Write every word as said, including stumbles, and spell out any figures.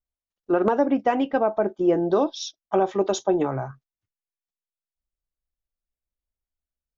L'Armada britànica va partir en dos a la flota espanyola.